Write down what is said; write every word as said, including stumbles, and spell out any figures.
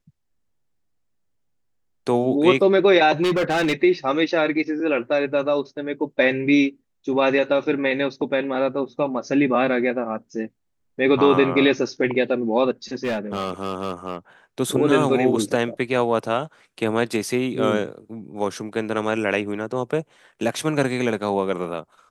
तो वो एक। तो मेरे को याद नहीं, बट हाँ नीतीश हमेशा हर किसी से लड़ता रहता था, उसने मेरे को पेन भी चुबा दिया था, फिर मैंने उसको पेन मारा था, उसका मसल ही बाहर आ गया था हाथ से, मेरे को दो दिन के लिए हाँ सस्पेंड किया था, मैं बहुत अच्छे से याद है हाँ मुझे। हाँ हाँ हाँ। तो वो सुनना, दिन तो नहीं वो भूल उस टाइम सकता। पे क्या हुआ था कि हमारे जैसे ही हम्म। वॉशरूम के अंदर हमारी लड़ाई हुई ना, तो वहाँ पे लक्ष्मण करके एक लड़का हुआ करता था।